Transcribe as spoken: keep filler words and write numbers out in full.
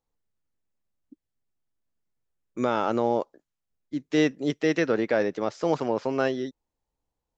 まあ、あの、一定、一定程度理解できます。そもそもそんな